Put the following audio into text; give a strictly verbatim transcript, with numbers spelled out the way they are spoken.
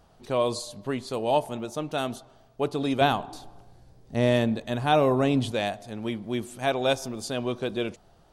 because we preach so often, but sometimes what to leave out and and how to arrange that. And we, we've had a lesson with the Sam Wilcott did a